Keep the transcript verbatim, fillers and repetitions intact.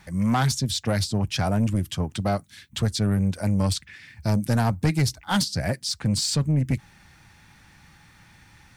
massive stress or challenge, we've talked about Twitter and, and Musk, um, then our biggest assets can suddenly be